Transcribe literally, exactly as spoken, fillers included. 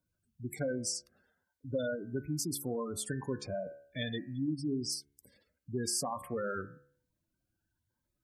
because the the piece is for string quartet, and it uses this software